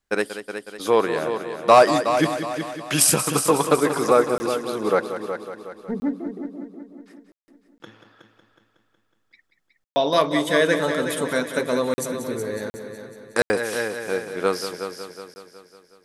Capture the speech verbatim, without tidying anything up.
Zor yani. Daha ilk bir saat almadı kız arkadaşımızı bırak. Vallahi bu hikayede kanka biz çok hayatta kalamayız ya. Evet, evet, evet, biraz biraz.